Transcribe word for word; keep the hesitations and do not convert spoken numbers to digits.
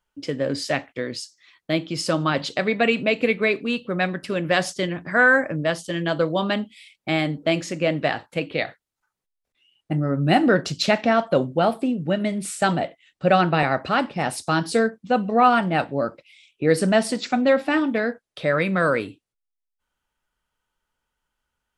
to those sectors. Thank you so much. Everybody, make it a great week. Remember to invest in her, invest in another woman. And thanks again, Beth. Take care. And remember to check out the Wealthy Women Summit put on by our podcast sponsor, the Bra Network. Here's a message from their founder, Carrie Murray.